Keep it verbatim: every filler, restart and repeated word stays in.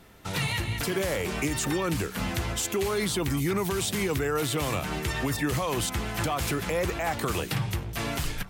Today, it's Wonder, Stories of the University of Arizona, with your host, Doctor Ed Ackerley.